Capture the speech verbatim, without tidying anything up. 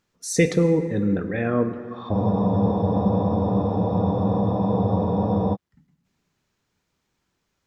Settle in the round hole.